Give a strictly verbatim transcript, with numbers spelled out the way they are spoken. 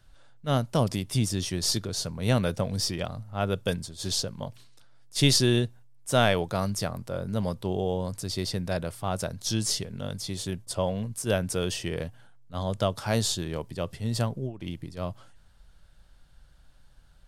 那到底地质学是个什么样的东西啊？它的本质是什么？其实在我刚刚讲的那么多这些现代的发展之前呢，其实从自然哲学然后到开始有比较偏向物理比较